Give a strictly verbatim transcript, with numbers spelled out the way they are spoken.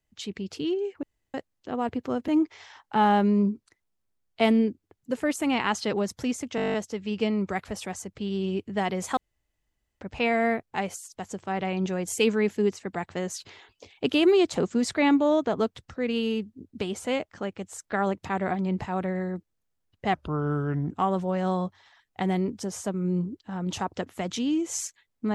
G P T, what a lot of people have been. Um, and the first thing I asked it was, please suggest a vegan breakfast recipe that is healthy to prepare. I specified I enjoyed savory foods for breakfast. It gave me a tofu scramble that looked pretty basic, like it's garlic powder, onion powder, pepper, and olive oil, and then just some um, chopped up veggies.